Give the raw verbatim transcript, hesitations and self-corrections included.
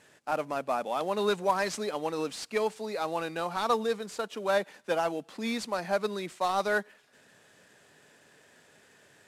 out of my Bible. I want to live wisely. I want to live skillfully. I want to know how to live in such a way that I will please my Heavenly Father.